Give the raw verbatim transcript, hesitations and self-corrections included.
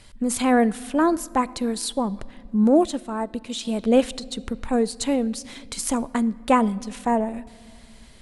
Miss Heron flounced back to her swamp, mortified because she had left it to propose terms to so ungallant a fellow.